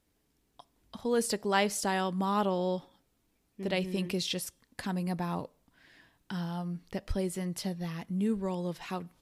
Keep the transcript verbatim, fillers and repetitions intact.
holistic lifestyle model that mm-hmm. I think is just coming about, um, that plays into that new role of how